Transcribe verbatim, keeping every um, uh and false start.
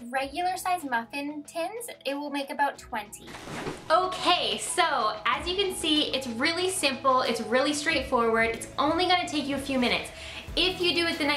regular size muffin tins, it will make about twenty. Okay, so as you can see, it's really simple, it's really straightforward, it's only gonna take you a few minutes. If you do it the night